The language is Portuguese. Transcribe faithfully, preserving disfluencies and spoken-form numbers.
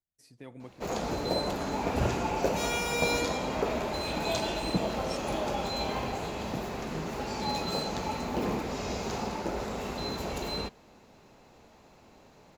Se tem alguma aqui.